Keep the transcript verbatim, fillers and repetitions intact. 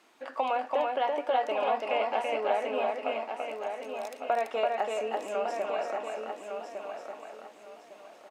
Como es como es plástico, la tenemos que asegurar para que así no se mueva.